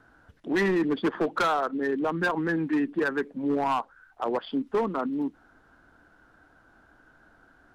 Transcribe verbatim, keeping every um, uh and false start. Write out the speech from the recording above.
Oui, M. Foka, mais la mère Mende était avec moi à Washington. À nous